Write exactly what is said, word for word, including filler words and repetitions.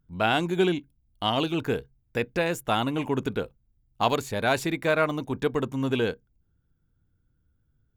ബാങ്കുകളിൽ ആളുകൾക്ക് തെറ്റായ സ്ഥാനങ്ങൾ കൊടുത്തിട്ട് അവർ ശരാശരിക്കാരാണെന്ന് കുറ്റപ്പെടുത്തുന്നതില്